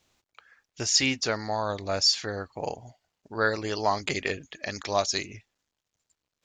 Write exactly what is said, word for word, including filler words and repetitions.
The seeds are more or less spherical, rarely elongated and glossy.